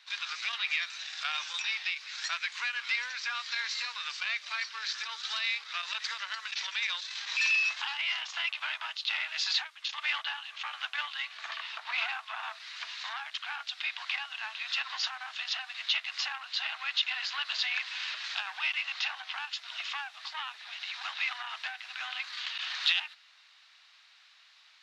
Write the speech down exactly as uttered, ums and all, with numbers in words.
Into the building yet. Uh, we'll need the uh, the Grenadiers out there still, and the bagpipers still playing. Uh, let's go to Herman Schlemiel. Uh, yes, thank you very much, Jay. This is Herman Schlemiel down in front of the building. We have uh, large crowds of people gathered out here. General Sarnoff is having a chicken salad sandwich in his limousine, uh, waiting until approximately five o'clock when he will be allowed back in the building. Jack.